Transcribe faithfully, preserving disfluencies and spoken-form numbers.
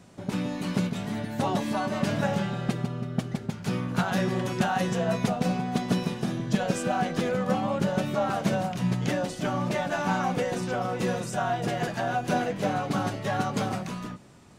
For fun and pain, I would light a bow, just like your older father. You're strong and I'll be strong, you're silent, up and come on, come on.